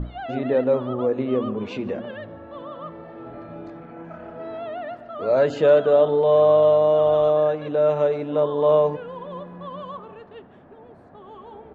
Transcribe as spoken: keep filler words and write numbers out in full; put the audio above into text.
تجد له وليا مرشدا وأشهد أن لا إله إلا الله